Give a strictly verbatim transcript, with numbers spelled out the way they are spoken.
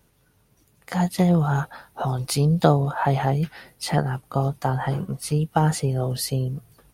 家姐話航展道係喺赤鱲角但係唔知巴士路線